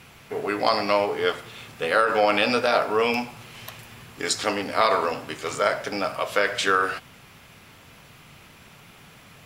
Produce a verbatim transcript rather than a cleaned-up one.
But we want to know if the air going into that room is coming out of room, because that can affect your